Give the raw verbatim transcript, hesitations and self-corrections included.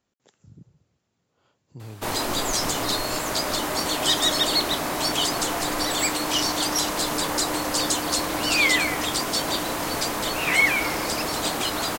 найди